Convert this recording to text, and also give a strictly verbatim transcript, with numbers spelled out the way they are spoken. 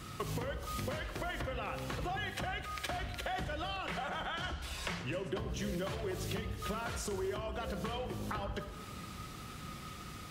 Fake, fake, fake a lot. They cake, cake, cake a lot. Yo, don't you know it's cake o'clock, so we all got to blow out the